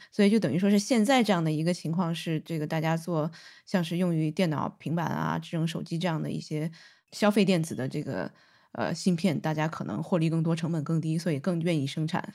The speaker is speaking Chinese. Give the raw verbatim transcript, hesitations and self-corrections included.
所以就等于说是现在这样的一个情况是这个大家做像是用于电脑、平板啊、智能手机这样的一些消费电子的这个呃芯片，大家可能获利更多，成本更低，所以更愿意生产。